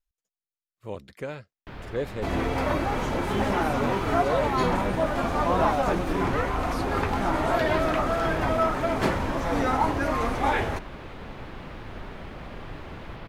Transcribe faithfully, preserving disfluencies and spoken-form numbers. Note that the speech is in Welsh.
Fodca, Cref Heddiw.